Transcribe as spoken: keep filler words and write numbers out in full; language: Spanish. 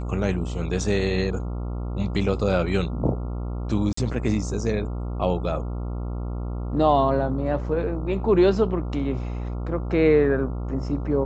con la ilusión de ser un piloto de avión. Tú siempre quisiste ser abogado. No, la mía fue bien curioso porque creo que al principio